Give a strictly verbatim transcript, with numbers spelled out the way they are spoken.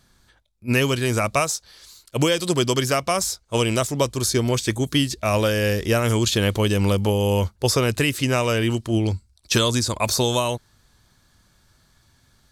Neuveriteľný zápas. A bude aj toto bude dobrý zápas, hovorím, na Football si ho môžete kúpiť, ale ja na ho určite nepôjdem, lebo posledné tri finále Liverpool Chelsea som absolvoval.